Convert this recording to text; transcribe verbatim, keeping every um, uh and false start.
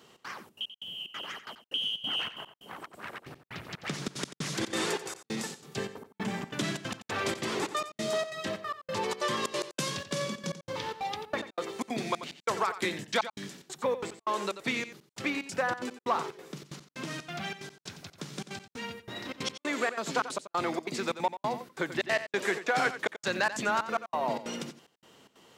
Rockin' jock scores on the field, speeds down the block. Johnny ran stops on her way to the mall. Her dad took her charge, and that's not all.